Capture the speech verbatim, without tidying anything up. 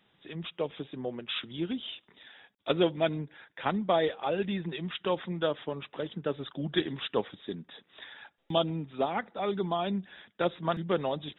Impfstoff ist im Moment schwierig. Also man kann bei all diesen Impfstoffen davon sprechen, dass es gute Impfstoffe sind. Man sagt allgemein, dass man über neunzig